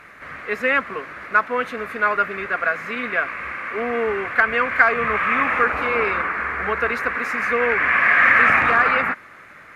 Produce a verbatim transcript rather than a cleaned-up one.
Exemplo, na ponte no final da Avenida Brasília, o caminhão caiu no rio porque o motorista precisou desviar e evitar